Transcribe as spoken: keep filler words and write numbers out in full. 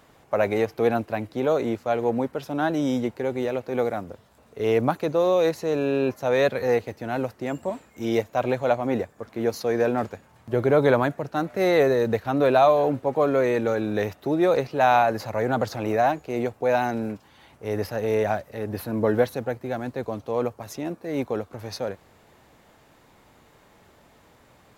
para que ellos estuvieran tranquilos y fue algo muy personal y creo que ya lo estoy logrando. Eh, más que todo es el saber eh, gestionar los tiempos y estar lejos de la familia, porque yo soy del norte. Yo creo que lo más importante, dejando de lado un poco lo, lo, el estudio, es la, desarrollar una personalidad que ellos puedan eh, des, eh, eh, desenvolverse prácticamente con todos los pacientes y con los profesores.